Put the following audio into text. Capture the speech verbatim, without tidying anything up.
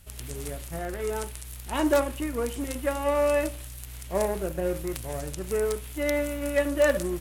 be a carrion, and don't you wish me joy? Oh, the baby boy's a beauty, and isn't